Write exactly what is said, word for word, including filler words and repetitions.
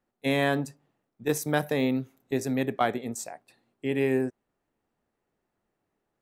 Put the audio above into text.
and this methane is emitted by the insect. It is